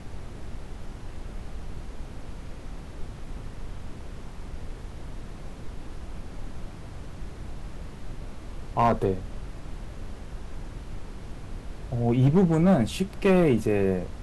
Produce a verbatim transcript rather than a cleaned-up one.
아, 네. 어, 이 부분은 쉽게 이제